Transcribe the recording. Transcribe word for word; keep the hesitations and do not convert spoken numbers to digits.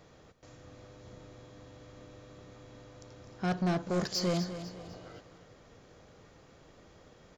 Одна порция.